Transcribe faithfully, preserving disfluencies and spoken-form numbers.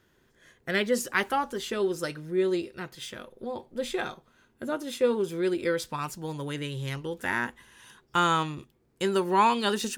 And I just, I thought the show was like really, not the show, well, the show. I thought the show was really irresponsible in the way they handled that. Um, in the wrong other situations,